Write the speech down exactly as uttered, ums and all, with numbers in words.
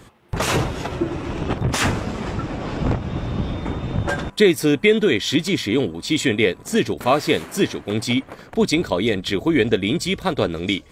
这次编队实际使用武器训练，自主发现、自主攻击，不仅考验指挥员的临机判断能力，